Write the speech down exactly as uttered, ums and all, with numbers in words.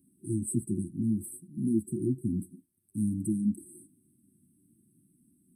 and fifty-eight moved, moved to Auckland. And um,